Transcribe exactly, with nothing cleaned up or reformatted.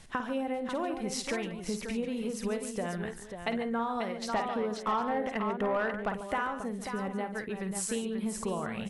how he had enjoyed his strength, his beauty, his wisdom, and the knowledge that he was honored and adored by thousands who had never even seen his glory.